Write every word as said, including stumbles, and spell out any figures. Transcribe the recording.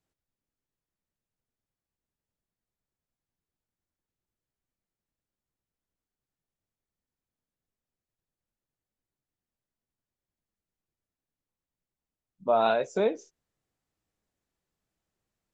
Va, eso es.